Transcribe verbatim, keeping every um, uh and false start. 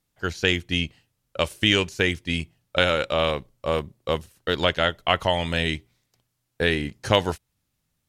safety, a field safety, uh, uh, uh, of like I, I call him a a cover